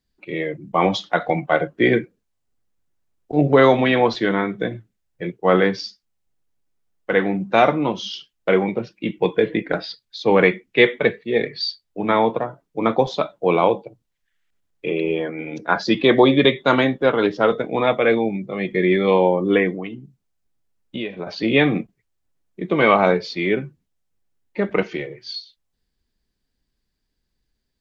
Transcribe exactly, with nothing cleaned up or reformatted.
que vamos a compartir un juego muy emocionante, el cual es preguntarnos preguntas hipotéticas sobre qué prefieres, una otra, una cosa o la otra. Eh, así que voy directamente a realizarte una pregunta, mi querido Lewin, y es la siguiente. Y tú me vas a decir, ¿qué prefieres?